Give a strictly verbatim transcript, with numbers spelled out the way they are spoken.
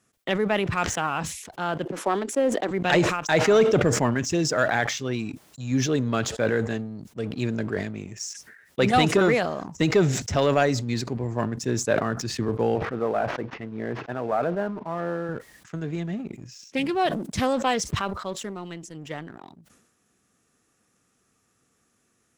everybody pops off. Uh, the performances, everybody I, pops I off. I feel like the performances are actually usually much better than like even the Grammys. Like no, think of real. think of televised musical performances that aren't the Super Bowl for the last like ten years, and a lot of them are from the V M As. Think about televised pop culture moments in general.